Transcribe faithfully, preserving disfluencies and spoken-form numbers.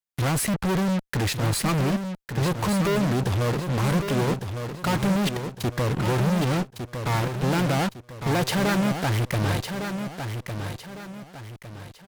রাশিপুরম কৃষ্ণস্বামী লক্ষণ নিধর ভারতীয় कार्टूनिस्ट चितर गढ़िया और लंगा लछाड़ा में ताहे कनाय।